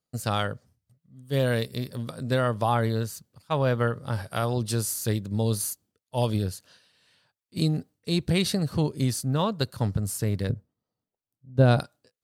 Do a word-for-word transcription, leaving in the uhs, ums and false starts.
are very, there are various. However, I, I will just say the most obvious. In a patient who is not decompensated, the